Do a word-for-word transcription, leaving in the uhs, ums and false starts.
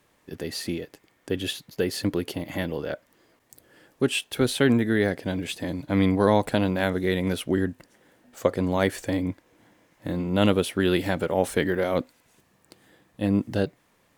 that they see it. They just, they simply can't handle that. Which, to a certain degree, I can understand. I mean, we're all kind of navigating this weird fucking life thing, and none of us really have it all figured out. And that